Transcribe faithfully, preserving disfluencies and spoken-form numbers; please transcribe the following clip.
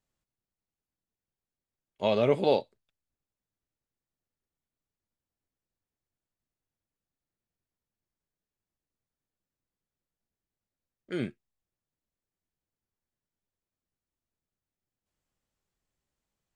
あ、なるほど。うん。